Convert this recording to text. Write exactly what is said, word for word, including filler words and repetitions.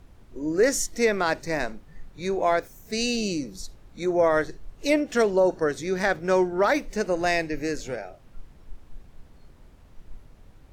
Listim atem. You are thieves. You are interlopers. You have no right to the land of Israel.